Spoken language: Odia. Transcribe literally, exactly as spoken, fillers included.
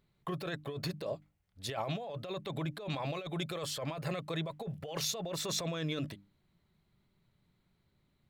ପ୍ରକୃତରେ କ୍ରୋଧିତ ଯେ ଆମ ଅଦାଲତଗୁଡ଼ିକ ମାମଲାଗୁଡ଼ିକର ସମାଧାନ କରିବାକୁ ବର୍ଷ ବର୍ଷ ସମୟ ନିଅନ୍ତି।